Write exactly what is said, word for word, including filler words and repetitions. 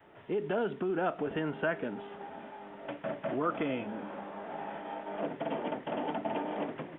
It does boot up within seconds. Working.